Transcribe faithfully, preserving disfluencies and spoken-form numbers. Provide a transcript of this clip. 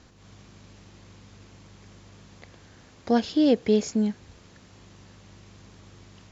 плохие песни